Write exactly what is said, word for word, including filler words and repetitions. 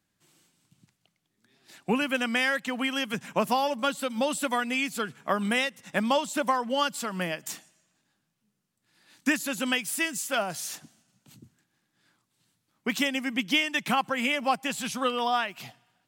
We live in America. We live with all of most of, most of our needs are, are met, and most of our wants are met. This doesn't make sense to us. We can't even begin to comprehend what this is really like.